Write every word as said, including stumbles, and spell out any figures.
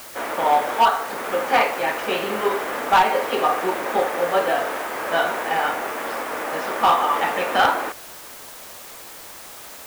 for port to protect their trading route by the Cape of Good Hope over the, the, uh, the so-called uh, Africa.